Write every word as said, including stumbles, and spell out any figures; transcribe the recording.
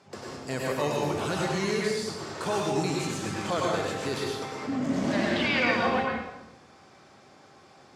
And for over one hundred years, Congo meat has been part of that tradition.